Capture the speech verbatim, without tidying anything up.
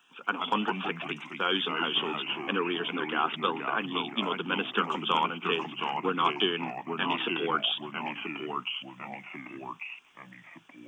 and one hundred sixty thousand households in arrears in their gas bill, and you, you know the minister comes on and says we're not doing any supports.